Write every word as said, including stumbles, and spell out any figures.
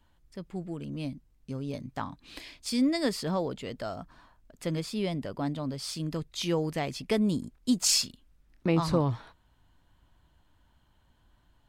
这瀑布里面有演到。其实那个时候我觉得整个戏院的观众的心都揪在一起，跟你一起。没错、哦、